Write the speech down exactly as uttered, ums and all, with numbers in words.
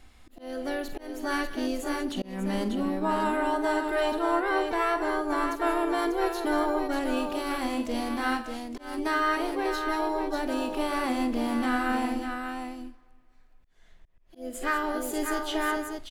Fiddlers, pimps, lackeys, and chairmen, who are all the great whore of Babylon's vermin, which nobody can deny, deny, which nobody can deny. His house is a trap.